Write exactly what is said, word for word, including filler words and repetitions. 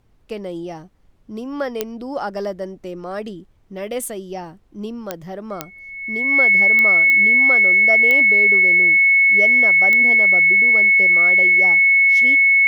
ಕೆನಯ್ಯ ನಿಮ್ಮನೆಂದೂ ಅಗಲದಂತೆ ಮಾಡಿ ನಡೆಸಯ್ಯಾ ನಿಮ್ಮ ಧರ್ಮ ನಿಮ್ಮ ಧರ್ಮ ನಿಮ್ಮನೊಂದನೇ ಬೇಡುವೆನು ಎನ್ನ ಬಂಧನವ ಬಿಡುವಂತೆ ಮಾಡಯ್ಯಾ ಶ್ರೀ